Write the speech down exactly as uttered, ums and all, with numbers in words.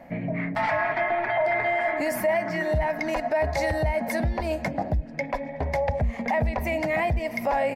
You said you loved me, but you lied to me. Everything I did for